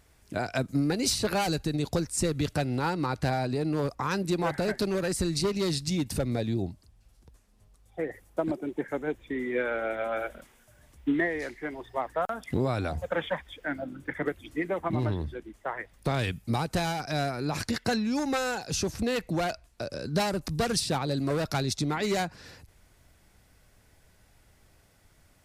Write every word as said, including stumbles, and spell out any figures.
مانيش غالط اني قلت سابقا معناتها، لانه عندي معطيات انه رئيس الجاليه جديد فما اليوم. صحيح، تمت انتخابات في ماي ألفين وسبعطاش فوالا، ما ترشحتش انا الانتخابات الجديده وفما مجلس جديد. صحيح. طيب معناتها الحقيقه اليوم شفناك ودارت برشا على المواقع الاجتماعيه